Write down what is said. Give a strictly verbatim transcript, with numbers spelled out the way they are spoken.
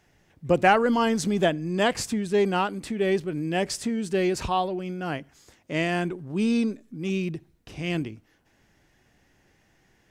But that reminds me that next Tuesday, not in two days, but next Tuesday is Halloween night. And we need candy.